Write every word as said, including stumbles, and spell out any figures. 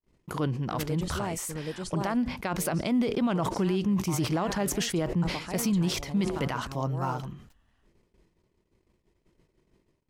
Gründen auf den Preis. Und dann gab es am Ende immer noch Kollegen, die sich lauthals beschwerten, dass sie nicht mitbedacht worden waren.